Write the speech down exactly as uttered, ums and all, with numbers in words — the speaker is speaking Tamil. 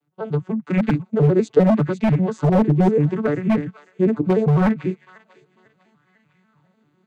அந்த ஃபுட் கிரிட்டிக் இந்த ரெஸ்டாரண்ட் பத்தி சவால் எடுத்துட்டு வரல. எனக்கு பயமா இருக்கு.